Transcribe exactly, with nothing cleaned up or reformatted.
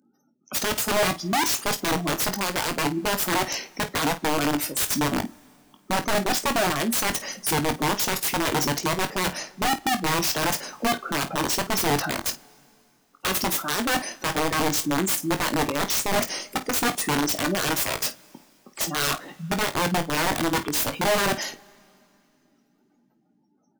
Statt von Magie spricht man heutzutage aber lieber von Gedanken manifestieren. Mit dem richtigen Mindset, so die Botschaft vieler Esoteriker, wirken Wohlstand und körperliche Gesundheit. Auf die Frage, warum gar nicht längst jeder eine Welt schwingt, gibt es natürlich eine Antwort. Klar, jeder irgendwo angeblich verhindern,